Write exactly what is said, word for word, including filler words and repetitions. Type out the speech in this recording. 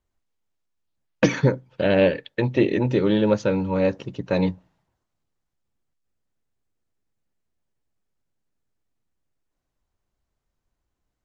فانت انت قولي لي مثلا هوايات ليكي تانية.